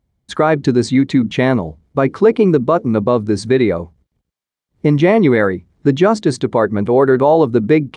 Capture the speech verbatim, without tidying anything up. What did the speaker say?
Subscribe to this YouTube channel by clicking the button above this video. In January, the Justice Department ordered all of the big